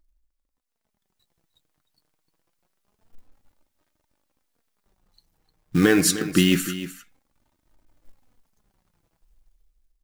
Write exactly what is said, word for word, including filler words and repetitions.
minced beef,